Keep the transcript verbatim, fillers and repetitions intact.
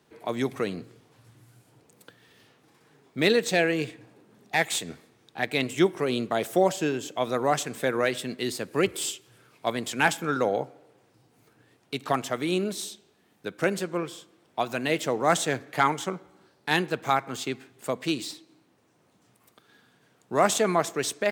of Ukraine. Military action against Ukraine by forces of the Russian Federation is a breach of international law. It contravenes the principles of the NATO-Russia Council and the Partnership for Peace. Russia must respect